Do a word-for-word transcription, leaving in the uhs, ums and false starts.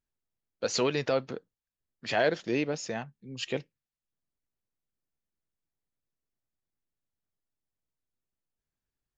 بس قول لي طب. مش عارف ليه بس، يعني إيه المشكله؟